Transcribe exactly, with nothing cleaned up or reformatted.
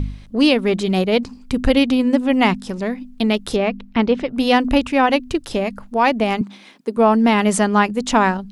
We originated, to put it in the vernacular, in a kick, and if it be unpatriotic to kick, why then, the grown man is unlike the child.